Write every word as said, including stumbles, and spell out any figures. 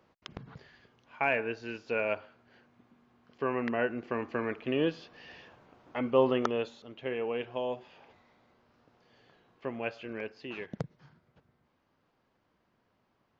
Hi, this is uh, Furman Martin from Furman Canoes. I'm building this Ontario Whitehall from Western Red Cedar.